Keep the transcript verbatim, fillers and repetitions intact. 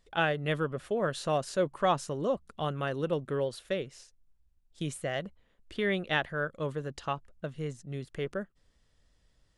"I never before saw so cross a look on my little girl's face," he said, peering at her over the top of his newspaper.